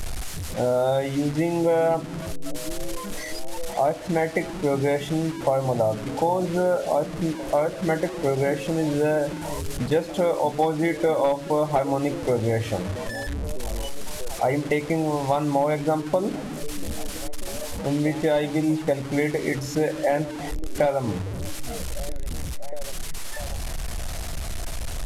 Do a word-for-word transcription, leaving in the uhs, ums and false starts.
Uh, using uh, arithmetic progression formula, because uh, arithmetic progression is uh, just uh, opposite of uh, harmonic progression. I am taking one more example in which I will calculate its uh, nth term.